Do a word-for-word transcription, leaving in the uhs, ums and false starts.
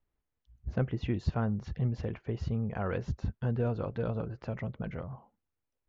Simplicius finds himself facing arrest under the orders of the sergeant major.